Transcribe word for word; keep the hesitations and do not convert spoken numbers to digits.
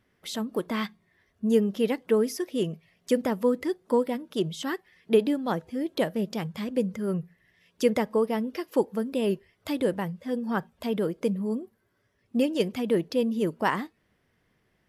cuộc sống của ta. Nhưng khi rắc rối xuất hiện, chúng ta vô thức cố gắng kiểm soát để đưa mọi thứ trở về trạng thái bình thường. Chúng ta cố gắng khắc phục vấn đề, thay đổi bản thân hoặc thay đổi tình huống. Nếu những thay đổi trên hiệu quả,